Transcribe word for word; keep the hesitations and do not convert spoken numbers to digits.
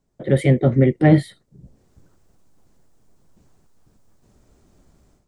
cuatrocientos mil pesos.